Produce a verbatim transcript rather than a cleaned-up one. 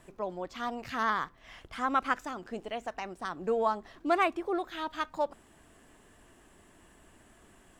โปรโมชั่นค่ะถ้ามาพักสามคืนจะได้สแตมป์สามดวงเมื่อไหร่ที่คุณลูกค้าพักครบ